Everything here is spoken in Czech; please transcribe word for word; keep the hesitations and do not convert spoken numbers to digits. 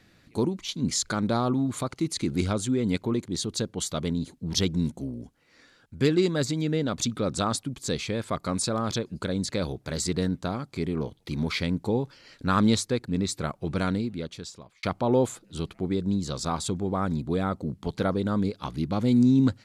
Korupčních skandálů fakticky vyhazuje několik vysoce postavených úředníků. Byli mezi nimi například zástupce šéfa kanceláře ukrajinského prezidenta Kirilo Tymošenko, náměstek ministra obrany Vjačeslav Šapalov, zodpovědný za zásobování vojáků potravinami a vybavením,